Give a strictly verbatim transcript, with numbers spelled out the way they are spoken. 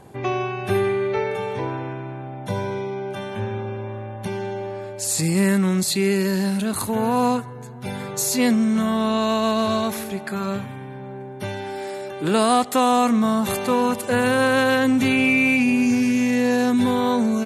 Sien ons Here God, sien Afrika, laat haar mag tot in die hemel